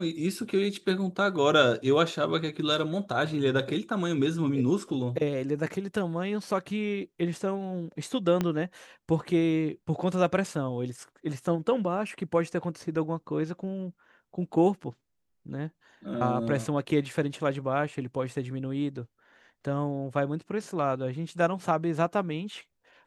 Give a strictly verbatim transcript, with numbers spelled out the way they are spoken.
Isso que eu ia te perguntar agora. Eu achava que aquilo era montagem. Ele é daquele tamanho mesmo, minúsculo? É, ele é daquele tamanho, só que eles estão estudando, né? Porque por conta da pressão, eles eles estão tão baixos que pode ter acontecido alguma coisa com, com o corpo, né? A Ah, pressão aqui é diferente lá de baixo, ele pode ter diminuído. Então, vai muito por esse lado. A gente ainda não sabe exatamente,